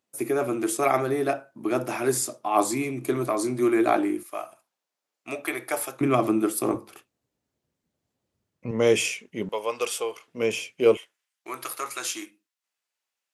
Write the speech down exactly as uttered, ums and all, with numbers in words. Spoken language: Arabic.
بس كده فاندر سار عمل ايه؟ لا بجد حارس عظيم، كلمة عظيم دي قليل عليه، فممكن الكفة تميل مع فاندر سار اكتر. ماشي، يبقى فاندر سار. ماشي يلا. وانت اخترت لاشين.